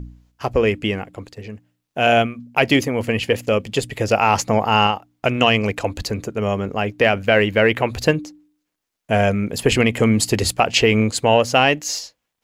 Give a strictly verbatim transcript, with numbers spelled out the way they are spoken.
happily be in that competition. Um, I do think we'll finish fifth though, just because Arsenal are annoyingly competent at the moment. Like they are very, very competent, um, especially when it comes to dispatching smaller sides.